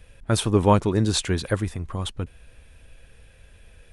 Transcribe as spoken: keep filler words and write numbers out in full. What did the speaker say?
As for the vital industries, everything prospered.